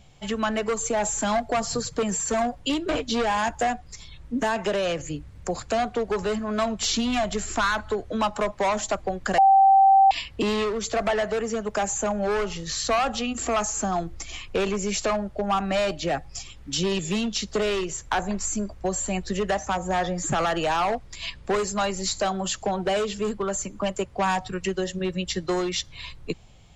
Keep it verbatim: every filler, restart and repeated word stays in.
de uma negociação com a suspensão imediata da greve. Portanto, o governo não tinha, de fato, uma proposta concreta. E os trabalhadores em educação hoje, só de inflação, eles estão com a média de vinte e três a vinte e cinco por cento de defasagem salarial, pois nós estamos com dez vírgula cinquenta e quatro por cento de dois mil e vinte e dois e